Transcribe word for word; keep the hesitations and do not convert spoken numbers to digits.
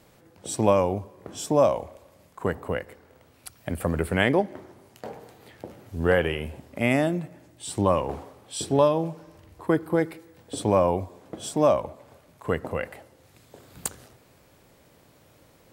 slow, slow, quick, quick. And from a different angle, ready, and slow, slow, quick, quick, slow, slow, quick, quick.